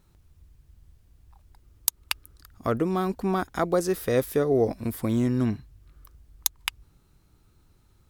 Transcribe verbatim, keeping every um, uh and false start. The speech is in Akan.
Ɔdomankoma abɔdze fɛɛfɛw wɔ mfonyin no mu.